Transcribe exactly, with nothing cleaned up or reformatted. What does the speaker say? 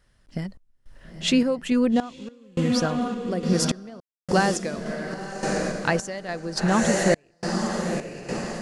Ted? She hoped you would not ruin yourself like Mister Miller of Glasgow. I said I was not afraid.